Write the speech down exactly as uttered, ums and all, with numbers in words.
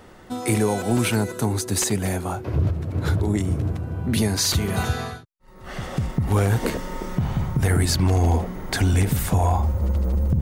Et le rouge intense de ses lèvres. Oui, bien sûr. Work, there is more to live for.